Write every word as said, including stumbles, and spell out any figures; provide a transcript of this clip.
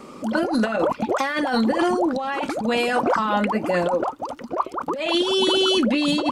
below, and a little white whale on the go. Baby